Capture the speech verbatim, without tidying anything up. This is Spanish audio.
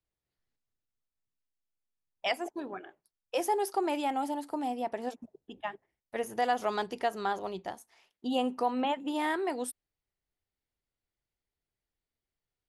Esa es muy buena. Esa no es comedia, no, esa no es comedia, pero esa es romántica. Pero es de las románticas más bonitas. Y en comedia me gusta.